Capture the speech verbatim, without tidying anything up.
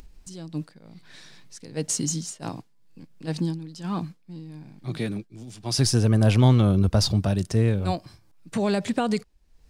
dire. Donc, euh, est-ce qu'elle va être saisie, ça, l'avenir nous le dira. Mais, euh... Ok, donc vous pensez que ces aménagements ne, ne passeront pas l'été euh... Non. Pour la plupart des